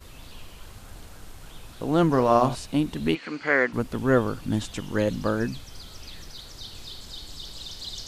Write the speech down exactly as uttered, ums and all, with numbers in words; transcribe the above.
The Limberlost ain't to be compared with the river, Mister Redbird.